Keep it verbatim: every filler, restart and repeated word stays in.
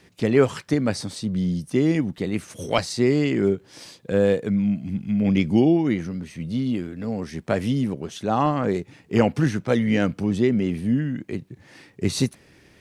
qui allait heurter ma sensibilité ou qui allait froisser euh, euh, mon ego. Et je me suis dit, euh, non, je ne vais pas vivre cela. Et, et en plus, je ne vais pas lui imposer mes vues. Et, et c'est...